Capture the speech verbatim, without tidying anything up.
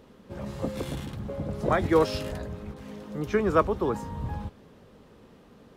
Могёшь. Ничего не запуталось?